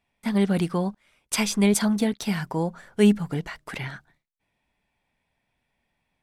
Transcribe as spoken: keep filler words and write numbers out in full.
상을 버리고 자신을 정결케 하고 의복을 바꾸라.